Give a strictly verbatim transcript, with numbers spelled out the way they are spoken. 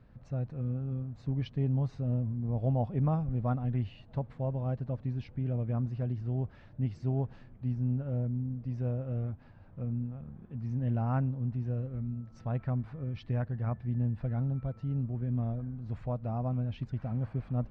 Zeit äh, zugestehen muss, äh, warum auch immer. Wir waren eigentlich top vorbereitet auf dieses Spiel, aber wir haben sicherlich so nicht so diesen, ähm, diese, äh, ähm, diesen Elan und diese ähm, Zweikampfstärke gehabt wie in den vergangenen Partien, wo wir immer sofort da waren, wenn der Schiedsrichter angepfiffen hat.